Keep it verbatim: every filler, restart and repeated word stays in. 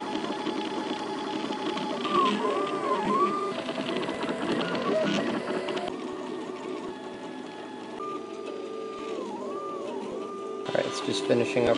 Alright, it's just finishing up